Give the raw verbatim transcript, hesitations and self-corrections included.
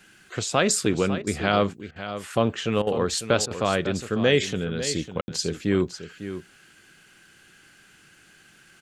precisely, precisely when we have, we have functional, functional or specified, or specified information, information in a sequence. In a sequence. If you, if you